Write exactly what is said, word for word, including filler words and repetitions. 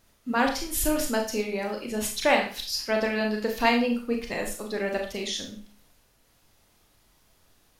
Martin's source material is a strength rather than the defining weakness of their adaptation.